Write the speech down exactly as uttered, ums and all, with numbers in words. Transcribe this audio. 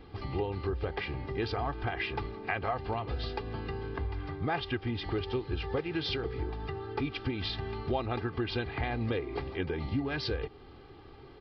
Blown perfection is our passion and our promise. Masterpiece Crystal is ready to serve you. Each piece one hundred percent handmade in the U S A.